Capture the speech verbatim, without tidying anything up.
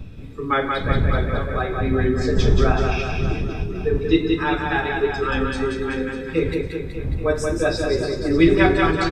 From my perspective, I felt like we were in such a rush that we didn't have adequate time to kind of pick what's the best way to do. We didn't have time to